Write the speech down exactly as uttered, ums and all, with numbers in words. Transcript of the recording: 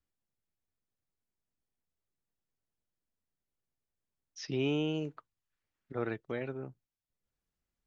Sí, lo recuerdo.